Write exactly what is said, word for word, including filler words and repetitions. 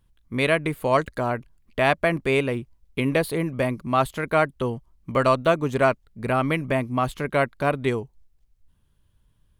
ਮੇਰਾ default card tap and pay ਲਈ IndusInd bank Mastercard ਤੋਂ ਬੜੌਦਾ ਗੁਜਰਾਤ ਗ੍ਰਾਮੀਣ ਬੈਂਕ ਮਾਸਟਰਕਾਰਡ ਕਰ ਦਿਓ।